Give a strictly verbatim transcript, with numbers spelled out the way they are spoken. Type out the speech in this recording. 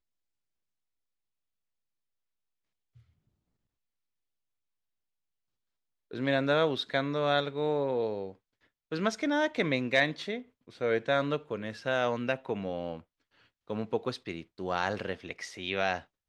Pues mira, andaba buscando algo, pues más que nada que me enganche. O sea, ahorita ando con esa onda como, como un poco espiritual, reflexiva.